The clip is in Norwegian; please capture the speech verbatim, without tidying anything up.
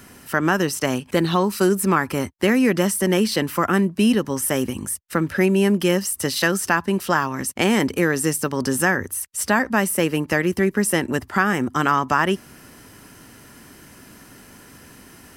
For Mother's Day, then Whole Foods Market. They're your destination for unbeatable savings. From premium gifts to show-stopping flowers and irresistible desserts. Start by saving thirty-three percent with Prime on all body...